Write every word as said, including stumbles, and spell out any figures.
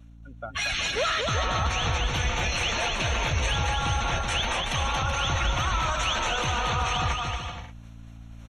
ಅಂತ.